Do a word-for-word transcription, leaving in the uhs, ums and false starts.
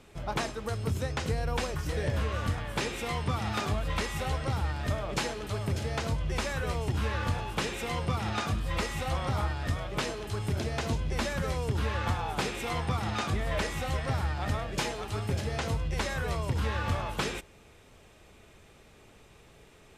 I had to represent Ghetto Instinct. Yeah. It's alright, it's alright. Uh, You're dealing with the Ghetto Instinct. Yeah. It's alright, it's alright. You're dealing with the Ghetto Instinct. Yeah. It's alright, it's alright. You're dealing with the Ghetto Instinct.